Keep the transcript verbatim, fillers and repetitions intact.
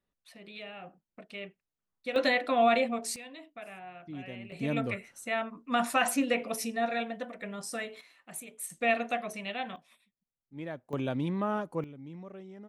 Sería porque quiero tener como varias opciones para, Sí, te para elegir lo entiendo. que sea más fácil de cocinar realmente porque no soy así experta cocinera, no. Mira, con la misma, con el mismo relleno